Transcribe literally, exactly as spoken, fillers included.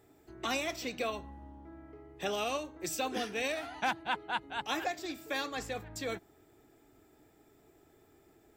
I actually go, hello? Is someone there? I've actually found myself to